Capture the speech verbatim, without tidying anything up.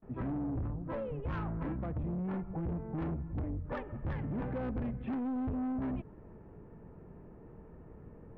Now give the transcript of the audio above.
o patinho, quen, quen, quen, e o cabritinho.